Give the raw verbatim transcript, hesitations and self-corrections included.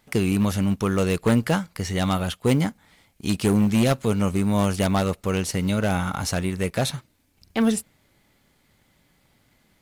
que vivimos en un pueblo de Cuenca que se llama Gascueña y que un día pues nos vimos llamados por el Señor a, a salir de casa. Hemos